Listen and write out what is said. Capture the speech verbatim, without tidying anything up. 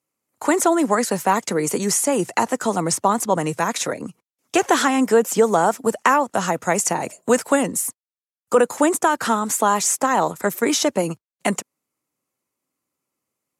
Quince only works with factories that use safe, ethical, and responsible manufacturing. Get the high-end goods you'll love without the high price tag with Quince. Go to quince dot com slash style for free shipping and th-